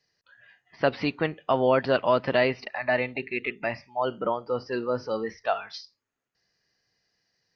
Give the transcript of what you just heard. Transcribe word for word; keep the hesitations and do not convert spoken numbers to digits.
Subsequent awards are authorized and are indicated by small bronze or silver service stars.